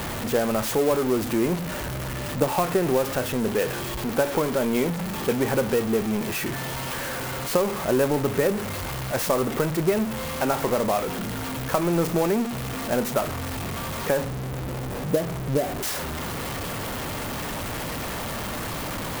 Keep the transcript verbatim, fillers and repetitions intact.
jam and I saw what it was doing, the hot end was touching the bed. At that point I knew that we had a bed leveling issue. So I leveled the bed, I started the print again, and I forgot about it. Come in this morning and it's done. Okay? That, that.